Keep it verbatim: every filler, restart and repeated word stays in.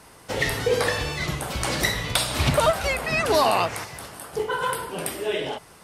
Fucking lost!